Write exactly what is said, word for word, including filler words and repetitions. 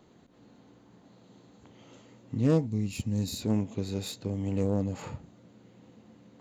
необычная сумка за сто миллионов